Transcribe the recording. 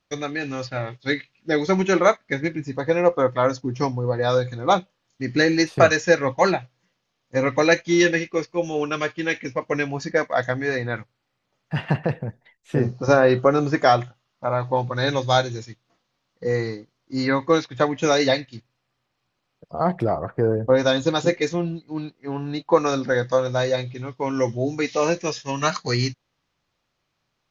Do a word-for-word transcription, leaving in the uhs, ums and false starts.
Yo también, ¿no? O sea, soy, me gusta mucho el rap, que es mi principal género, pero claro, escucho muy variado en general. Mi playlist Sí. parece rocola. El rocola aquí en México es como una máquina que es para poner música a cambio de dinero. Sí, Sí, o sea, y pones música alta, para como poner en los bares y así. Eh, y yo co- escuchaba mucho Daddy Yankee, ah, claro, es que porque también se me hace que es un, un, un ícono del reggaetón, el Daddy Yankee, ¿no? Con los Bumba y todos estos son una joyita.